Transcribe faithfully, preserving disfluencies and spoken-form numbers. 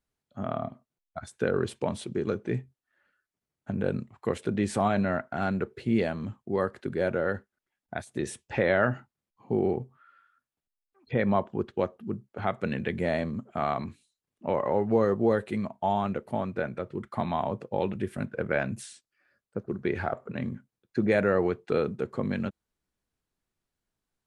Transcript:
uh, as their responsibility. And then, of course, the designer and the P M work together as this pair who came up with what would happen in the game, um, or, or were working on the content that would come out, all the different events that would be happening together with the, the community.